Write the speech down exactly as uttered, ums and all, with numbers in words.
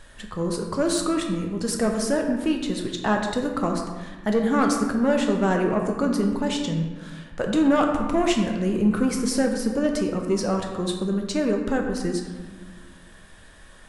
Because a close scrutiny will discover certain features which add to the cost and enhance the commercial value of the goods in question, but do not proportionately increase the serviceability of these articles for the material purposes